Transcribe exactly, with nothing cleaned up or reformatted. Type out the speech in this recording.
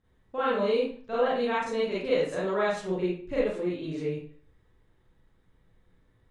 Finally, they'll let me vaccinate the kids, and the rest will be pitifully easy.